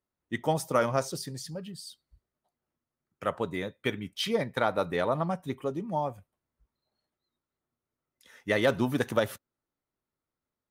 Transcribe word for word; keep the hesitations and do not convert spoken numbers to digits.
e constrói um raciocínio em cima disso, para poder permitir a entrada dela na matrícula do imóvel. E aí a dúvida que vai